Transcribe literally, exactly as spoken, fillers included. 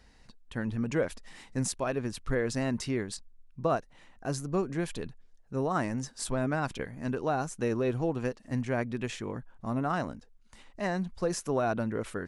turned him adrift, in spite of his prayers and tears. But, as the boat drifted, the lions swam after, and at last they laid hold of it and dragged it ashore on an island, and placed the lad under a fir